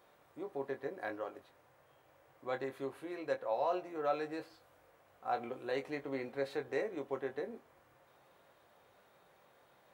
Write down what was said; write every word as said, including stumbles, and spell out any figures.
you put it in andrology. But if you feel that all the urologists are likely to be interested there, you put it in